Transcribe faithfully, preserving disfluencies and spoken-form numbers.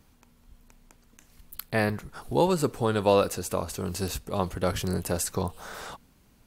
And what was the point of all that testosterone um, production in the testicle?